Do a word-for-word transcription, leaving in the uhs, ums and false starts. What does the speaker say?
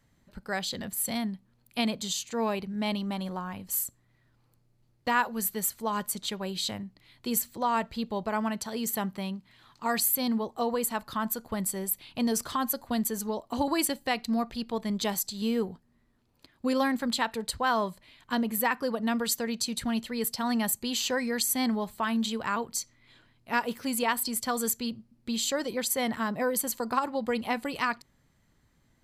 progression of sin, and it destroyed many, many lives. That was this flawed situation, these flawed people. But I want to tell you something. Our sin will always have consequences, and those consequences will always affect more people than just you. We learn from chapter twelve um, exactly what Numbers thirty-two twenty-three is telling us. Be sure your sin will find you out. Uh, Ecclesiastes tells us, be, be sure that your sin, um, or it says, for God will bring every act